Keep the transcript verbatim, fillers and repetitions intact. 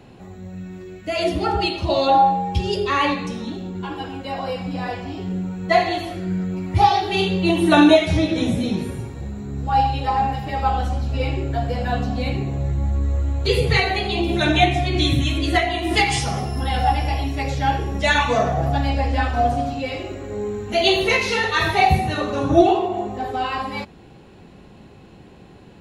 There is what we call P I D. P I D. That is pelvic inflammatory disease. This pelvic inflammatory disease is an infection. The infection affects the, the womb.